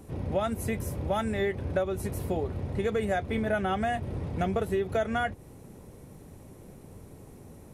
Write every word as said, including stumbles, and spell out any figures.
One six one eight double six four. ठीक है भाई, हैप्पी मेरा नाम है, नंबर सेव करना।